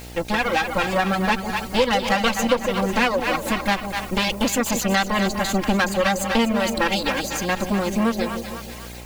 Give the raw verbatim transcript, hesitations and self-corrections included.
Pero claro, la actualidad manda y el alcalde ha sido preguntado acerca de ese asesinato en estas últimas horas en nuestra villa. Asesinato, como decimos, de